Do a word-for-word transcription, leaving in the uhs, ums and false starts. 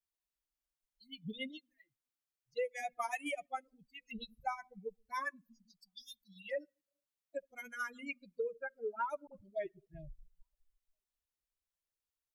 ई घृणित जे व्यापारी अपन उचित हिस्साक भुगतान सुनिश्चित लेल प्रणालीक दोषक लाभ उठबैत छथि।